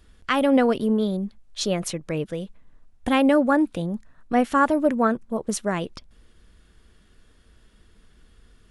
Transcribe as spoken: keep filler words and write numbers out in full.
"I don't know what you mean," she answered bravely. "But I know one thing. My father would want what was right."